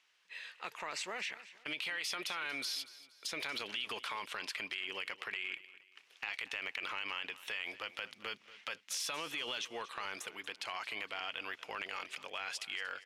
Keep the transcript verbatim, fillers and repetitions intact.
across Russia. I mean, Carrie, sometimes sometimes a legal conference can be like a pretty academic and high-minded thing, but but but but some of the alleged war crimes that we've been talking about and reporting on for the last year